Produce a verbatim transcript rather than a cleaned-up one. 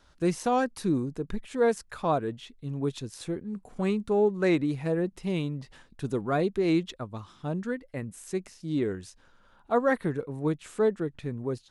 They saw, too, the picturesque cottage in which a certain quaint old lady had attained to the ripe age of a hundred and six years, a record of which Fredericton was